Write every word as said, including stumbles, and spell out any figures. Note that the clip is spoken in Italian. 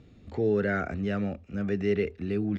Ancora andiamo a vedere le ultime